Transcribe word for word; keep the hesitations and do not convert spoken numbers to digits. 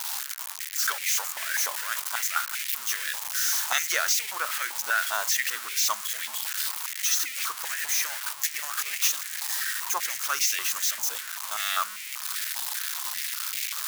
Scotch from Bioshock, right? That's that. Enjoy it. Um, yeah, I still hold out hope that uh, two K will at some point just do like a Bioshock V R collection. Drop it on PlayStation or something. Um,